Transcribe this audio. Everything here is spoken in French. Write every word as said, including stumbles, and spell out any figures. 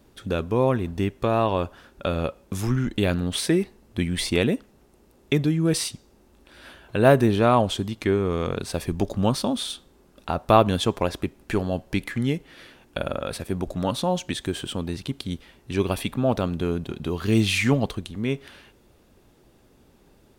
Tout d'abord, les départs euh, voulus et annoncés de U C L A et de U S C. Là déjà, on se dit que euh, ça fait beaucoup moins sens, à part bien sûr pour l'aspect purement pécunier, euh, ça fait beaucoup moins sens puisque ce sont des équipes qui, géographiquement, en termes de, de, de région, entre guillemets,